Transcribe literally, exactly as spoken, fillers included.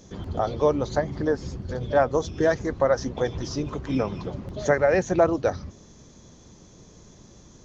Angol, Los Ángeles tendrá dos peajes para cincuenta y cinco kilómetros. Se agradece la ruta.